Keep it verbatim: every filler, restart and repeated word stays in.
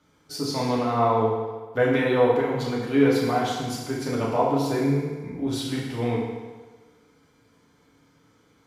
sondern auch, weil wir ja bei unseren Grüßen meistens ein bisschen in einer Bubble sind, aus Leuten, die